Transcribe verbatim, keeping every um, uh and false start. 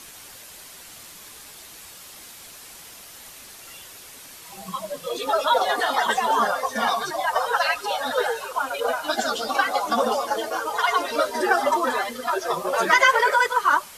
大家把这个座位坐好。